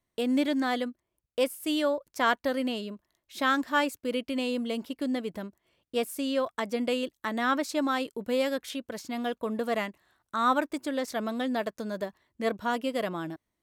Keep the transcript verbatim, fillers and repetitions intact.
എന്നിരുന്നാലും, SCO. ചാർട്ടറിനെയും Shanghai സ്പിരിറ്റിനെയും ലംഘിക്കുന്നവിധം SCO. അജണ്ടയിൽ അനാവശ്യമായി ഉഭയകക്ഷി പ്രശ്നങ്ങൾ കൊണ്ടുവരാൻ ആവർത്തിച്ചുള്ള ശ്രമങ്ങൾ നടത്തുന്നത് നിർഭാഗ്യകരമാണ്.